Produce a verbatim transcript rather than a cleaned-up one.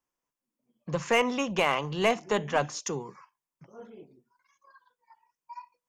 The friendly gang left the drugstore.